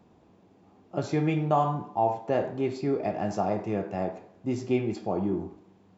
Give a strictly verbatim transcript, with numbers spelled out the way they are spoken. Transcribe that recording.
assuming none of that gives you an anxiety attack this game is for you